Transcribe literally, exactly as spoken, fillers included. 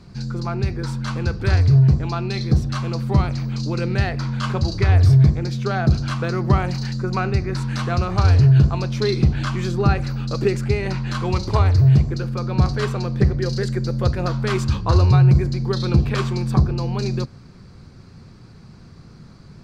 Cause my niggas in the back and my niggas in the front with a Mac, couple gas and a strap. Better run, cause my niggas down the hunt. I'ma treat you just like a pigskin. Go and punt, get the fuck on my face. I'ma pick up your bitch, get the fuck in her face. All of my niggas be gripping them case. We ain't talking no money. The